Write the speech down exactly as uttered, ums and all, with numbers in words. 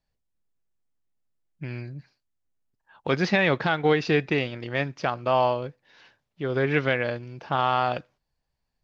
嗯，我之前有看过一些电影，里面讲到有的日本人他